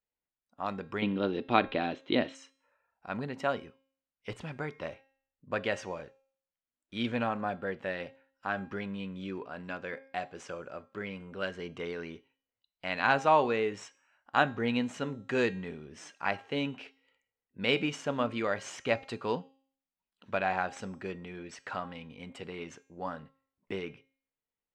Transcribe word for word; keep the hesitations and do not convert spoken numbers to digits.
on the Bring Lily podcast, yes, I'm going to tell you, it's my birthday. But guess what? Even on my birthday, I'm bringing you another episode of Bring Lily Daily. And as always, I'm bringing some good news. I think maybe some of you are skeptical, but I have some good news coming in today's one big